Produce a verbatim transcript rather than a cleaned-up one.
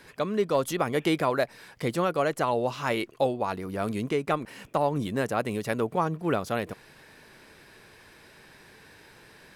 咁呢個主辦嘅機構呢，其中一個呢就係澳華療養院基金，當然呢就一定要請到關姑娘上嚟同。